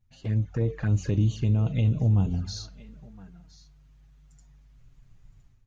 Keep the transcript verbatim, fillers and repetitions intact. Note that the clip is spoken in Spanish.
Agente cancerígeno en humanos.